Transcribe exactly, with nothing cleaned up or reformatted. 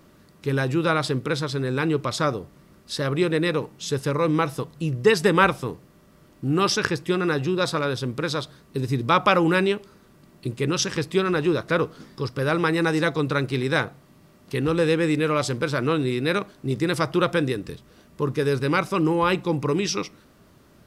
que la ayuda a las empresas en el año pasado se abrió en enero, se cerró en marzo y desde marzo no se gestionan ayudas a las empresas, es decir, va para un año en que no se gestionan ayudas. Claro, Cospedal mañana dirá con tranquilidad que no le debe dinero a las empresas, no, ni dinero, ni tiene facturas pendientes, porque desde marzo no hay compromisos